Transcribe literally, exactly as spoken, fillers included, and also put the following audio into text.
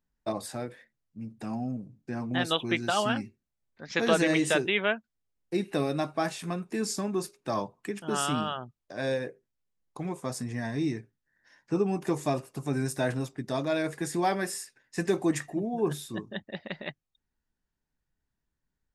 tal, sabe? Então, tem É algumas no coisas hospital, é? assim. No setor Pois é, isso. administrativo, é? Então, é na parte de manutenção do hospital. Porque, tipo assim, Ah, é, como eu faço engenharia, todo mundo que eu falo que eu tô fazendo estágio no hospital, a galera fica assim, uai, mas você trocou de curso?